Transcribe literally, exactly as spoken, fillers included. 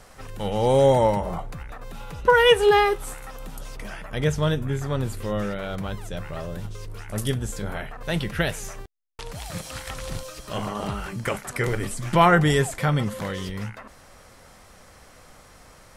Oh, bracelets! God, I guess one. This one is for uh, Matze probably. I'll give this to her. Thank you, Chris. Oh, got to go with this. Barbie is coming for you.